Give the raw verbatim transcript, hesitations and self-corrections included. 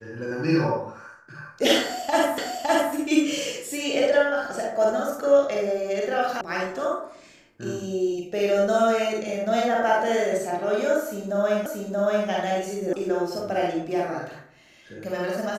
El enemigo. Sí, sí, he trabajado, o sea, conozco, eh, he trabajado en Python, y, pero no en, eh, no en la parte de desarrollo, sino en, sino en análisis de, y lo uso para limpiar data, sí. Que me parece más